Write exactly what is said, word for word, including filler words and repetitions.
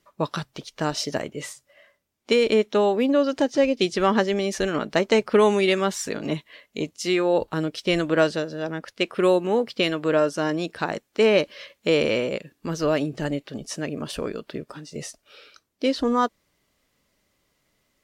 分かってきた次第です。で、えっと、Windows 立ち上げて一番初めにするのは、だいたい Chrome 入れますよね。一応、あの、規定のブラウザじゃなくて、Chrome を規定のブラウザに変えて、えー、まずはインターネットにつなぎましょうよという感じです。で、その後、